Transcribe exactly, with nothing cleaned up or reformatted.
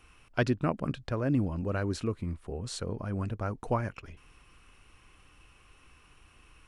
I did not want to tell anyone what I was looking for, so I went about quietly.